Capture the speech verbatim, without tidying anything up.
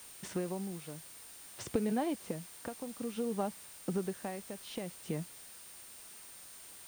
своего мужа. Вспоминаете, как он кружил вас, задыхаясь от счастья?